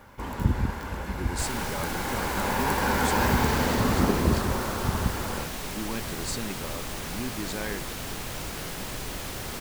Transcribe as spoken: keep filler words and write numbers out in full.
Into the synagogue and felt how your understanding is. You went to the synagogue and you desired